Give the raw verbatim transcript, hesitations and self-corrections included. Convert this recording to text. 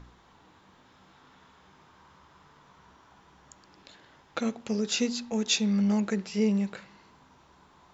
как получить очень много денег